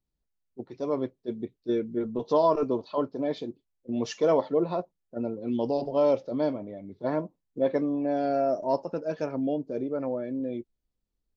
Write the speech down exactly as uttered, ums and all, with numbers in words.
وكتابه بت بت بتعرض وبتحاول تناقش المشكله وحلولها، كان الموضوع اتغير تماما يعني، فاهم؟ لكن آه، اعتقد اخر همهم تقريبا هو ان